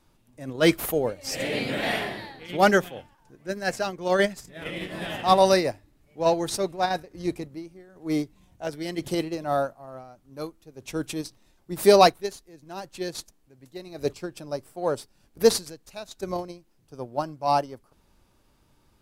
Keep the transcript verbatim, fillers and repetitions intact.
in Lake Forest. Amen. It's wonderful. Doesn't that sound glorious? Amen. Hallelujah. Well, we're so glad that you could be here. We, as we indicated in our, our uh, note to the churches, we feel like this is not just the beginning of the church in Lake Forest, but this is a testimony to the one body of Christ.